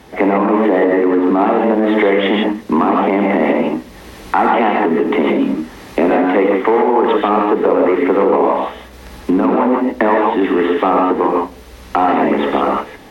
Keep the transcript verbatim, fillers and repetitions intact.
I can only say that it was my administration, my campaign. I captained the team, and I take full responsibility for the loss. No one else is responsible. I am responsible.